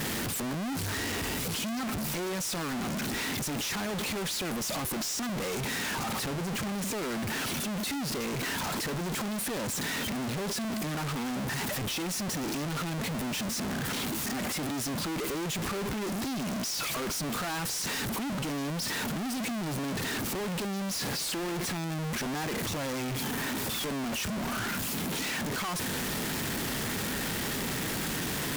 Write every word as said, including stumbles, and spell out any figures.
Phone? Camp A S R M is a child care service offered Sunday, October the twenty-third, through Tuesday, October the twenty-fifth, in Hilton, Anaheim, adjacent to the Anaheim Convention Center. Activities include age-appropriate themes, arts and crafts, group games, music and movement, board games, story time, dramatic play, and much more. The cost...